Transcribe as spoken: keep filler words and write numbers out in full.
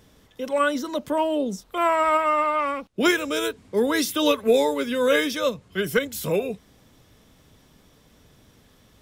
It lies in the proles. Ah! Wait a minute. Are we still at war with Eurasia? I think so.